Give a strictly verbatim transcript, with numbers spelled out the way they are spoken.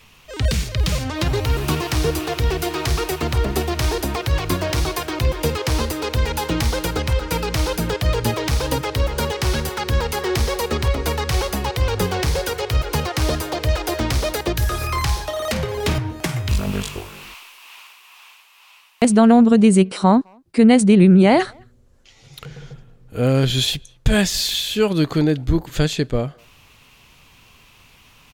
Est-ce dans l'ombre des écrans? Que naissent des lumières? euh, Je suis pas sûr de connaître beaucoup. Enfin, je sais pas.